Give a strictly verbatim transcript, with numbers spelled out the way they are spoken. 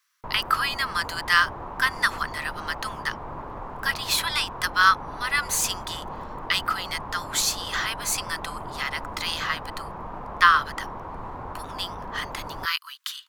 ꯑꯩꯈꯣꯏꯅ ꯃꯗꯨꯗ ꯀꯟꯅ ꯍꯣꯠꯅꯔꯕ ꯃꯇꯨꯡꯗ ꯀꯔꯤꯁꯨ ꯂꯩꯇꯕ ꯃꯔꯝꯁꯤꯡꯒꯤ ꯑꯩꯈꯣꯏꯅ ꯇꯧꯁꯤ ꯍꯥꯏꯕꯁꯤꯡ ꯑꯗꯨ ꯌꯥꯔꯛꯇ꯭ꯔꯦ ꯍꯥꯏꯕꯗꯨ ꯇꯥꯕꯗ ꯄꯨꯛꯅꯤꯡ ꯍꯟꯊꯅꯤꯡꯉꯥꯏ ꯑꯣꯏꯈꯤ꯫